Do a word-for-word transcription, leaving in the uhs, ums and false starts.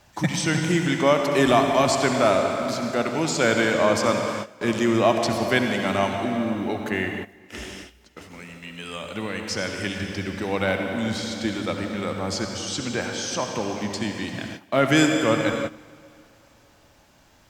Kunne de synge helt vildt godt, eller også dem, der som gør det modsatte, og sådan øh, levede op til forventningerne om, uh, okay, det var sådan rimelig neder, og det var ikke særlig heldigt, det du gjorde, der du udstillede dig rimelig der bare selv. Jeg synes simpelthen, det er så dårligt tv. Ja. Og jeg ved godt, at